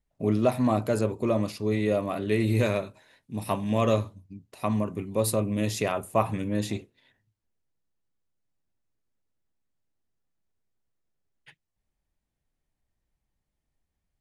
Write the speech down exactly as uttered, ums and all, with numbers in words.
واللحمة كذا باكلها مشوية مقلية محمرة تحمر بالبصل ماشي، على الفحم ماشي.